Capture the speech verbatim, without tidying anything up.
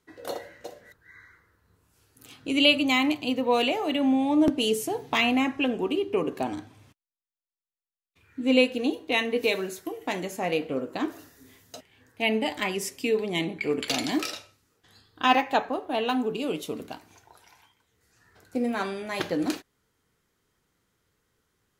ഇതിലേക്ക് ഞാൻ ഇതുപോലെ ഒരു മൂന്ന് പീസ് പൈനാപ്പിളും കൂടി ഇട്ട് കൊടുക്കുകയാണ്. ഇതിലേക്ക് ഇനി രണ്ട് ടേബിൾ സ്പൂൺ പഞ്ചസാര ഇട്ട് കൊടുക്കാം. രണ്ട് ഐസ് ക്യൂബ് ഞാൻ ഇട്ട് കൊടുക്കുകയാണ്. അര കപ്പ് വെള്ളം കൂടി ഒഴിച്ചു കൊടുക്കാം. ഇനി നന്നായിട്ടൊന്ന്